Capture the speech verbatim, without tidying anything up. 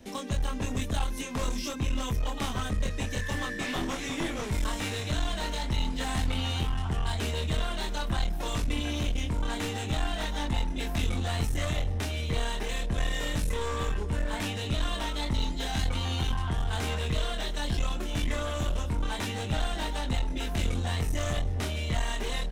On the time be without zero. Show me love on my heart, baby, yeah, come and be my holy hero. I need a girl that can ginger me. I need a girl that can fight for me. I need a girl that can make me feel like say me and the best. I need a girl that can ginger me. I need a girl that can show me love. I need a girl that can make me feel like say me and the